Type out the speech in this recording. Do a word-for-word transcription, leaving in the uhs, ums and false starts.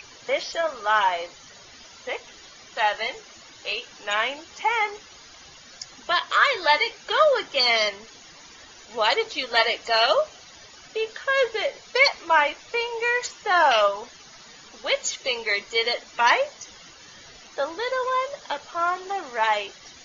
Official lives. Six, seven, eight, nine, ten. But I let it go again. Why did you let it go? Because it bit my finger so. Which finger did it bite? The little one upon the right.